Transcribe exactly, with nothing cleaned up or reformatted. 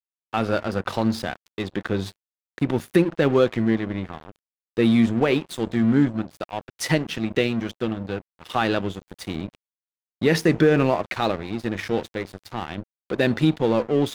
as a as a concept is because people think they're working really, really hard. They use weights or do movements that are potentially dangerous done under high levels of fatigue. Yes, they burn a lot of calories in a short space of time, but then people are also